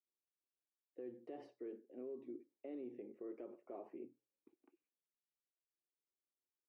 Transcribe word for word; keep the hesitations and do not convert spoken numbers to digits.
They're desperate and will do anything for a cup of coffee.